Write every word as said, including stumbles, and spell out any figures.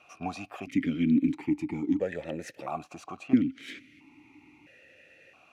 Musikkritikerinnen und Kritiker über Johannes Brahms diskutieren.